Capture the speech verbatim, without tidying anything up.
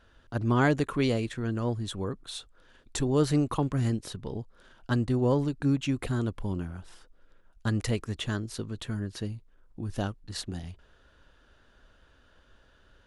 admire the Creator and all his works, to us incomprehensible, and do all the good you can upon earth, and take the chance of eternity without dismay.